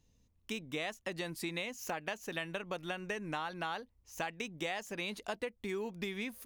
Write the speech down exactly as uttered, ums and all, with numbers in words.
ਕੀ gas agency ਨੇ ਸਾਡਾ cylinder ਬਦਲਣ ਦੇ ਨਾਲ ਨਾਲ ਸਾਡੀ ਗੈਸ ਰੇਂਜ ਅਤੇ ਟਿਊਬ ਦੀ ਵੀ